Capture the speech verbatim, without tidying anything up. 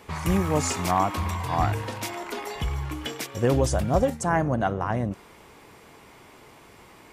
he was not harmed. There was another time when a lion